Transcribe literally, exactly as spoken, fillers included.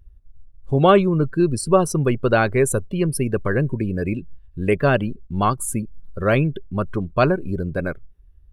ஹுமாயூனுக்கு விசுவாசம் வைப்பதாக சத்தியம் செய்த பழங்குடியினரில் லெகாரி, மாக்சி, ரைண்ட் மற்றும் பலர் இருந்தனர்.